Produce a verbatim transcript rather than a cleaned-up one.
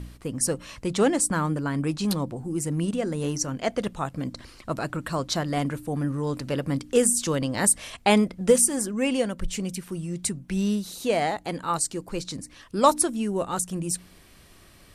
things. So they join us now on the line, Reggie Ngcobo, who is a media liaison at the Department of Agriculture, Land Reform and Rural Development, is joining us. And this is really an opportunity for you to be here and ask your questions. Lots of you were asking these